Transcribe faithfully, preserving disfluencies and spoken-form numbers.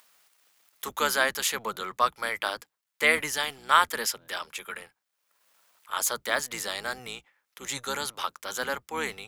तुका जाय तशे बदलपाक मेळटात ते डिझायन नात रे सद्या आमचेकडेन. आसा त्याच डिझायनांनी तुजी गरज भागता जाल्यार पळय न्ही.